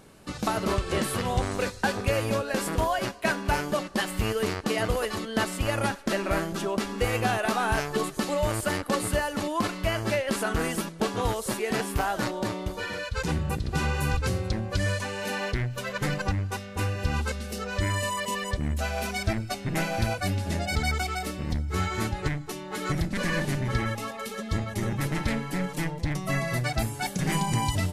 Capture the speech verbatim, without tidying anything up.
Padrón es un hombre al que yo le estoy cantando, nacido y criado en la sierra del rancho de Garabatos, puro San José, Alburquerque, San Luis Potosí, el estado.